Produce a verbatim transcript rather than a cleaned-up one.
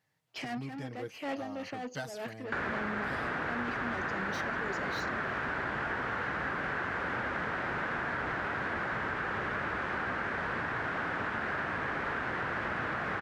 کم کم عادت کردم به فرض وقتی به خودم من میخوام از دانشگاه گذشتم.